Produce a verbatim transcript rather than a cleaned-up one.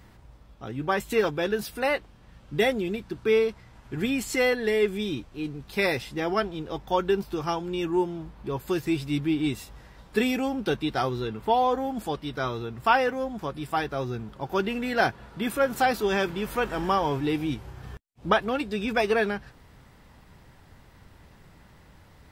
Uh, you buy sale of balance flat, then you need to pay resale levy in cash. That one in accordance to how many room your first H D B is. three room, thirty thousand. four room, forty thousand. five room, forty-five thousand. Accordingly lah, different size will have different amount of levy. But no need to give back grant lah.